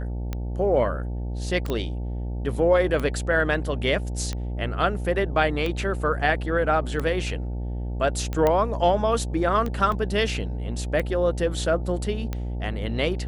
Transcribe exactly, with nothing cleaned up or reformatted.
poor, sickly, devoid of experimental gifts, and unfitted by nature for accurate observation, but strong almost beyond competition in speculative subtlety and innate